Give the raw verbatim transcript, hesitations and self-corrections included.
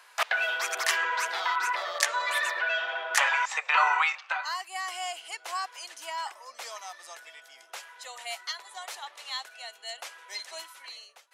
आ गया है hip hop India only on Amazon Mini TV, जो है Amazon शॉपिंग ऐप के अंदर बिल्कुल फ्री।